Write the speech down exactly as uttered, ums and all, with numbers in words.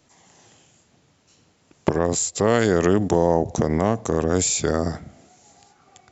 простая рыбалка на карася